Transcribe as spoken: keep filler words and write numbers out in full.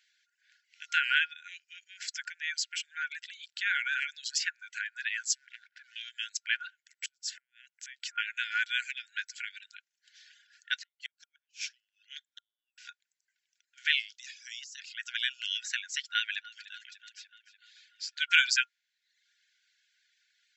Dette her, og ofte kan de inspirasjoner være litt like. Er det, er det noe som kjennetegner en som hjelper med å mansplaine, bortsett fra at knærne er halvannen meter fra hverandre? Jeg tenker kombinasjonen av veldig høy selvtillit og veldig lav selvinnsikt er veldig bra. Så du prøver å si at